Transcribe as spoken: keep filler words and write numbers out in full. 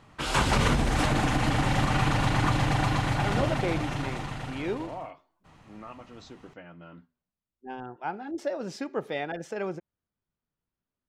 I don't know the baby's name. Do you? Oh, I'm not much of a super fan then. No, I'm not going to say I was a super fan. I just said it was